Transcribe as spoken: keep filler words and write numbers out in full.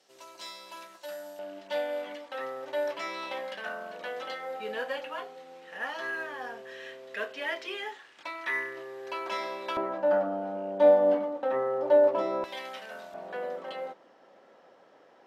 You know that one? Ah, got the idea?